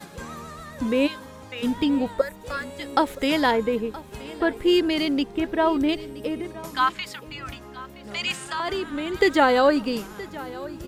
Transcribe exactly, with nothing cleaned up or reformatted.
में पेंटिंग उप्पर पंज हफ्ते लाए दे हे, पर फ्ही मेरे निक्के भ्राऊ ने एह्दे काफी सुट्टी ओड़ी। मेरी सारी मेहनत जाया होई गेई।